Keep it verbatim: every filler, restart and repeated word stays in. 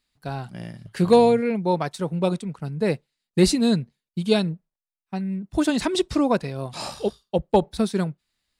네. 그거를 뭐 맞추러 공부하기 좀 그런데 내신은 이게 한, 한 포션이 삼십 퍼센트가 돼요. 업, 업법 서술형